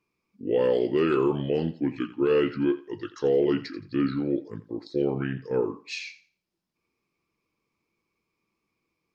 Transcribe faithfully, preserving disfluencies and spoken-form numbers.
While there, Monk was a graduate of the College of Visual and Performing Arts.